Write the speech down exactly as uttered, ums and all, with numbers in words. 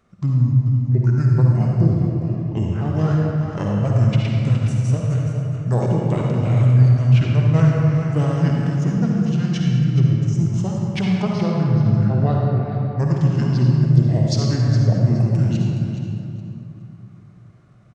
từ một cái nền văn hóa cổ ở Hawaii uh, mang đến cho chúng ta sự giác này. Nó tồn tại từ hàng nghìn hàng triệu năm nay và hiện thì vẫn đang duy trì như là một phương pháp trong các gia đình người Hawaii. Nó được thực hiện giống như một cuộc họp gia đình thì mọi người có thể dùng.